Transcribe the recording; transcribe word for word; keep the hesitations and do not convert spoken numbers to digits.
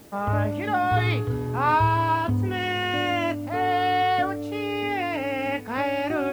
広い集めてうちへ帰る